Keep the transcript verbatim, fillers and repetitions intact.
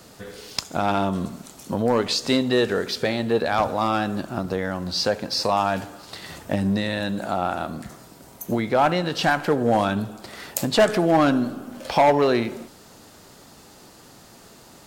Um, a more extended or expanded outline uh, there on the second slide. And then um, we got into chapter one. In chapter one, Paul really